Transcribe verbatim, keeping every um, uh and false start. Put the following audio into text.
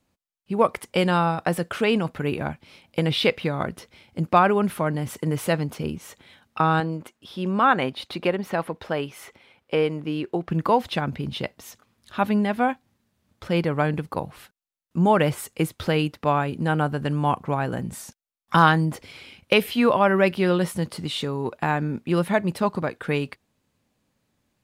He worked in a as a crane operator in a shipyard in Barrow-in-Furness in the seventies, and he managed to get himself a place in the Open Golf Championships, having never played a round of golf. Maurice is played by none other than Mark Rylance. And if you are a regular listener to the show, um, you'll have heard me talk about Craig